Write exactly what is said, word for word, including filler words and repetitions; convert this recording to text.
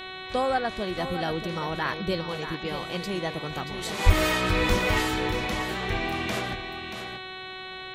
Toda la actualidad y la última hora del municipio. Enseguida te contamos.